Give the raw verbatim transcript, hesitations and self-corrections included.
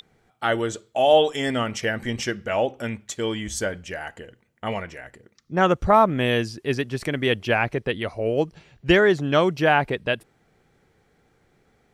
I was all in on championship belt until you said jacket. I want a jacket. Now, the problem is, is it just going to be a jacket that you hold? There is no jacket that